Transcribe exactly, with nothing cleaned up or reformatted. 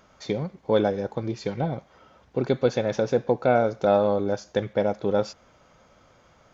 calefacción o el aire acondicionado, porque pues en esas épocas, dado las temperaturas